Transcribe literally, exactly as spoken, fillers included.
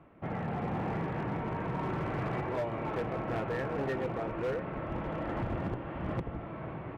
Long setup natin. Nandiyan yung bunker.